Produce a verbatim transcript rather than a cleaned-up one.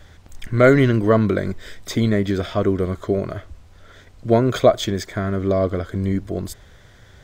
Moaning and grumbling, teenagers are huddled on a corner. One clutching his can of lager like a newborn.